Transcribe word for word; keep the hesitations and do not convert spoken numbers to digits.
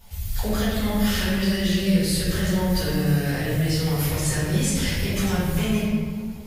Concrètement, un usager se présente à la maison en France Service et pour un bénéfice